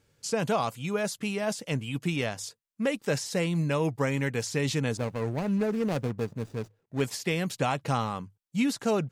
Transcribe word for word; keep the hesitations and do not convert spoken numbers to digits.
Sent off U S P S and U P S. Make the same no-brainer decision as over one million other businesses with Stamps dot com. Use code